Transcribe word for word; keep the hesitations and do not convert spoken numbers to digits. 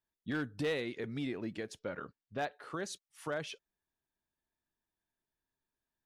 your day immediately gets better. That crisp, fresh